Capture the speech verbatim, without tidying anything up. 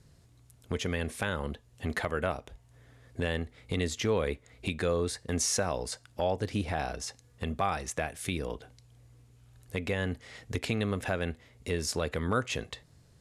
which a man found and covered up. Then, in his joy, he goes and sells all that he has and buys that field. Again, the kingdom of heaven is like a merchant